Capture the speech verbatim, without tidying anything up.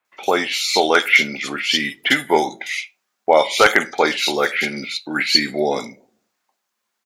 place selections receive two votes, while second place selections receive one.